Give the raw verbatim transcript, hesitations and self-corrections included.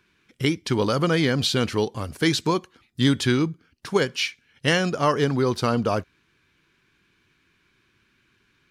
eight to eleven a.m. Central on Facebook, YouTube, Twitch, and our in wheel time dot com.